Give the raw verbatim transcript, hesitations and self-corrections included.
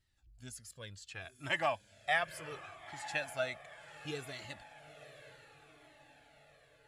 This explains Chet. And I go, absolutely. Because Chet's like, he has that hip.